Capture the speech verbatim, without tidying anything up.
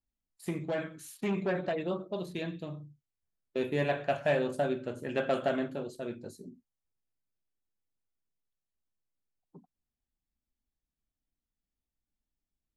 cincuenta y dos por ciento prefiere la casa de dos habitaciones, el departamento de dos habitaciones.